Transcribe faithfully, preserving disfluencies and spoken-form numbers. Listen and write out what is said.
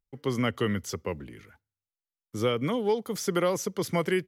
познакомиться поближе. Заодно Волков собирался посмотреть